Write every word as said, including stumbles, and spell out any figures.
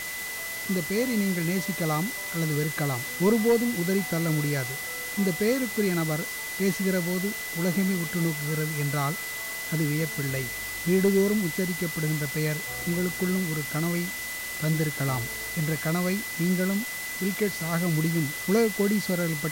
இந்த பெயரை நீங்கள் நேசிக்கலாம் அல்லது வெறுக்கலாம், ஒருபோதும் உதறி தள்ள முடியாது. இந்த பெயருக்குரிய நபர் பேசுகிற போது உலகமே உற்று நோக்குகிறது என்றால் அது வியப்பில்லை. வீடுதோறும் உச்சரிக்கப்படுகின்ற பெயர் உங்களுக்குள்ளும் ஒரு கனவை தந்திருக்கலாம். என்ற கனவை நீங்களும் பில்கேட்ஸ் ஆக முடியும், உலக கோடீஸ்வரர்கள்